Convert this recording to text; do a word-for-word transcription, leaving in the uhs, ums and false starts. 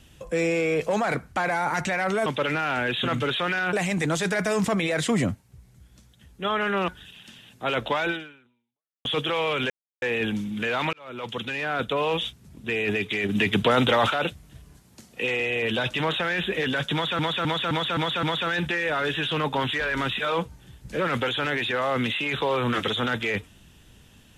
Eh, Omar, para aclararla... No, para nada, es una persona... La gente, no se trata de un familiar suyo. No, no, no, a la cual nosotros le, le damos la, la oportunidad a todos de, de, que, de que puedan trabajar. Eh, lastimosamente, eh, lastimosa, moza, moza, moza, moza, hermosamente, a veces uno confía demasiado. Era una persona que llevaba a mis hijos, una persona que